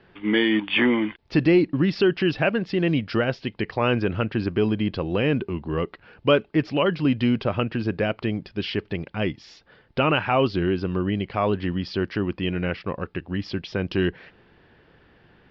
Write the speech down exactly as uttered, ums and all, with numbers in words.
May, June. To date, researchers haven't seen any drastic declines in hunters' ability to land ugruk, but it's largely due to hunters adapting to the shifting ice. Donna Hauser is a marine ecology researcher with the International Arctic Research Center.